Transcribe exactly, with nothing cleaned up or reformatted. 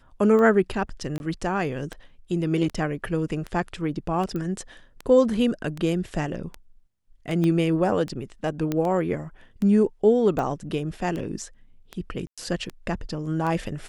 honorary captain retired in the military clothing factory department, called him a game fellow. And you may well admit that the warrior knew all about game fellows. He played such a capital knife and